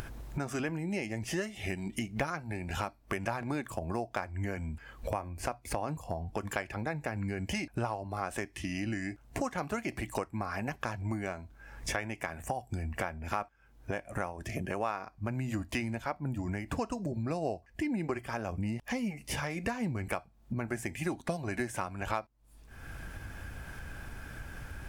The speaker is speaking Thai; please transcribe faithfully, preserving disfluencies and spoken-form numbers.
หนังสือเล่มนี้เนี่ยยังชี้ให้เห็นอีกด้านหนึ่งนะครับเป็นด้านมืดของโลกการเงินความซับซ้อนของกลไกทางด้านการเงินที่เหล่ามหาเศรษฐีหรือผู้ทำธุรกิจผิดกฎหมายนักการเมืองใช้ในการฟอกเงินกันนะครับและเราจะเห็นได้ว่ามันมีอยู่จริงนะครับมันอยู่ในทั่วทุกมุมโลกที่มีบริการเหล่านี้ให้ใช้ได้เหมือนกับมันเป็นสิ่งที่ถูกต้องเลยด้วยซ้ำนะครับ